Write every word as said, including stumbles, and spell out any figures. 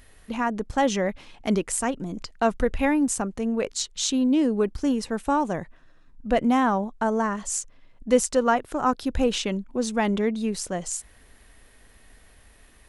had the pleasure and excitement of preparing something which she knew would please her father. But now, alas, this delightful occupation was rendered useless.